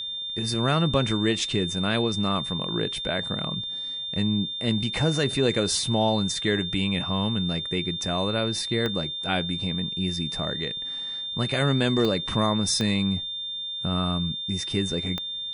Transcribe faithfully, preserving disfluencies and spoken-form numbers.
it was around a bunch of rich kids, and I was not from a rich background. And and because I feel like I was small and scared of being at home, and like they could tell that I was scared, like I became an easy target. Like I remember like promising um, these kids like a